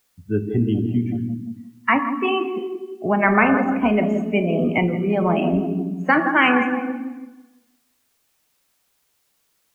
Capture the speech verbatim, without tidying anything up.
the pending future? I think when our mind is kind of spinning and reeling, sometimes